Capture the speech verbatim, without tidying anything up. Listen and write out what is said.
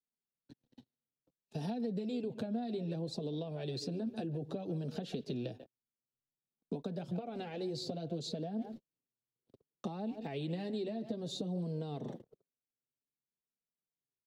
فهذا دليل كمال له صلى الله عليه وسلم، البكاء من خشية الله. وقد أخبرنا عليه الصلاة والسلام قال: عينان لا تمسهم النار